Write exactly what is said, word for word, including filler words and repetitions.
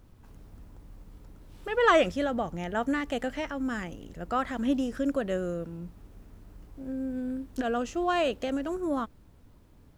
ไม่เป็นไรอย่างที่เราบอกไงรอบหน้าแกก็แค่เอาใหม่แล้วก็ทำให้ดีขึ้นกว่าเดิมอืมเดี๋ยวเราช่วยแกไม่ต้องห่วง